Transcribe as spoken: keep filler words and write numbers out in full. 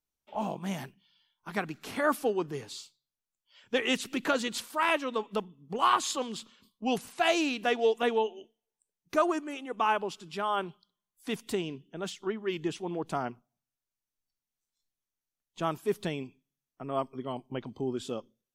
Oh, man, I got to be careful with this. It's because it's fragile. The, the blossoms will fade. They will, they will. Go with me in your Bibles to John fifteen, and let's reread this one more time. John fifteen. I know I'm going to make them pull this up.